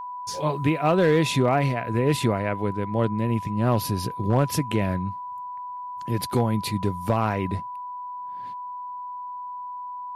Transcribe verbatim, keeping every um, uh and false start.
Well, the other issue I have, the issue I have with it more than anything else is, once again, it's going to divide